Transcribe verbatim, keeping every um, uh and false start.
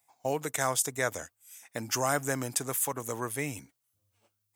hold the cows together, and drive them into the foot of the ravine.